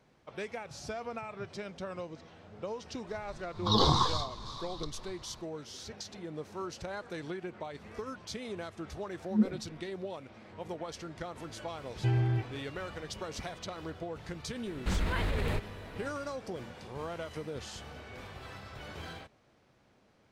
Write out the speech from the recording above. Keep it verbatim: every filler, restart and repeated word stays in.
They got seven out of the ten turnovers. Those two guys got to do a good job. Golden State scores sixty in the first half. They lead it by thirteen after twenty-four minutes in game one of the Western Conference Finals. The American Express halftime report continues here in Oakland right after this.